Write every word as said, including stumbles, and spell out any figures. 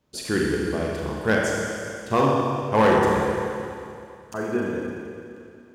Security written by Tom Kratz. Tom, how are you today? How are you doing?